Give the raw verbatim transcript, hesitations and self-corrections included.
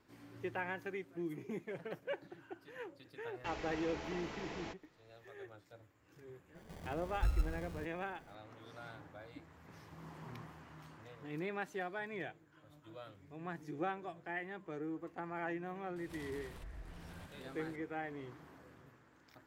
Cuci tangan seribu ini. Cuci tangan. Abah Yogi. Jangan pakai masker. Halo Pak, gimana kabarnya Pak? Alhamdulillah baik. Ini, nah ini Mas siapa ini ya? Mas Juang. Oh Mas Juang kok kayaknya baru pertama kali nongol nih di tim kita ini.